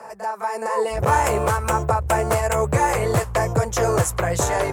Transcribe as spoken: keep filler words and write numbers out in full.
Давай наливай, мама, папа, не ругай, лето кончилось, прощай.